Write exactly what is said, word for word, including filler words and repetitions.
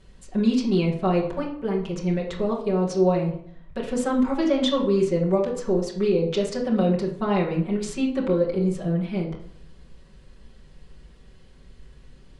A mutineer fired point-blank at him at twelve yards away, but for some providential reason Robert's horse reared just at the moment of firing and received the bullet in his own head.